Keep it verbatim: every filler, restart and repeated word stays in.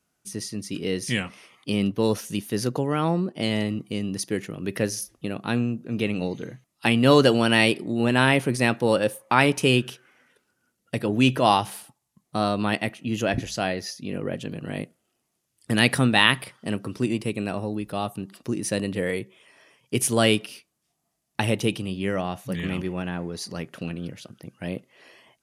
consistency is yeah. in both the physical realm and in the spiritual realm, because, you know, I'm I'm getting older. I know that when I, when I, for example, if I take like a week off uh, my ex- usual exercise, you know, regimen, right? And I come back and I'm completely taken that whole week off and completely sedentary. It's like I had taken a year off, like yeah. maybe when I was like twenty or something, right?